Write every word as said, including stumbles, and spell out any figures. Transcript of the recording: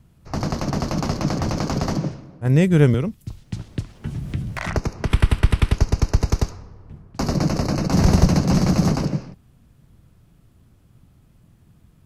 Ben niye göremiyorum?